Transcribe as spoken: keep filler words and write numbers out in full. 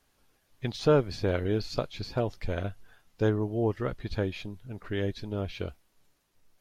In service areas such as healthcare, they reward reputation and create inertia.